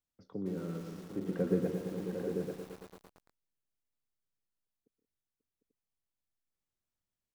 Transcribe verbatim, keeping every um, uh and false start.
Las comidas típicas de allá.